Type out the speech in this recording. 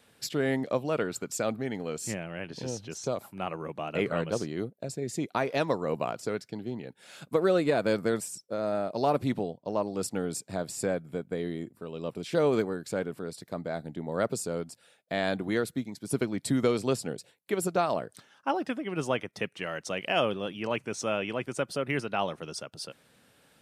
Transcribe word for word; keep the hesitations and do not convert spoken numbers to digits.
string of letters that sound meaningless. Yeah, right. It's just, yeah, just tough. I'm not a robot. A R W S A C. I am a robot, so it's convenient. But really, yeah, there, there's uh, a lot of people, a lot of listeners have said that they really loved the show, that we're excited for us to come back and do more episodes. And we are speaking specifically to those listeners. Give us a dollar. I like to think of it as like a tip jar. It's like, oh, you like this, uh, you like this episode? Here's a dollar for this episode.